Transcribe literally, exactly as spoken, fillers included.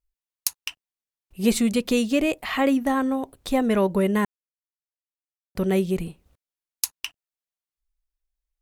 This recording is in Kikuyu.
Gĩcunjĩ kĩa igĩrĩ harĩ ithano kĩa mĩrongo ĩnana na igĩrĩ